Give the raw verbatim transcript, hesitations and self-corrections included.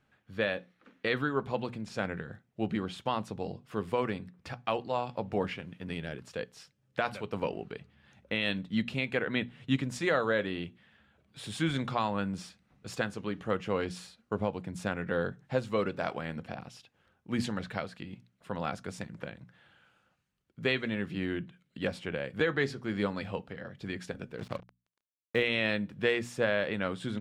that every Republican senator will be responsible for voting to outlaw abortion in the United States. That's what the vote will be. And you can't get – I mean, you can see already so Susan Collins, ostensibly pro-choice Republican senator, has voted that way in the past. Lisa Murkowski from Alaska, same thing. They've been interviewed yesterday. They're basically the only hope here to the extent that there's hope. And they said, you know, Susan